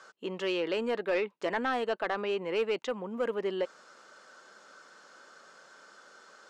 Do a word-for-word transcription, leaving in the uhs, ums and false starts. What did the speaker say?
இன்றைய இளைஞர்கள் ஜனநாயக கடமையை நிறைவேற்ற முன்வருவதில்லை.